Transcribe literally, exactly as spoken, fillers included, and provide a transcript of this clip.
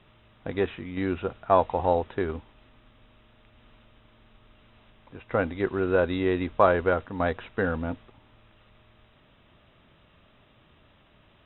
I guess you use alcohol too. Just trying to get rid of that E eighty-five after my experiment.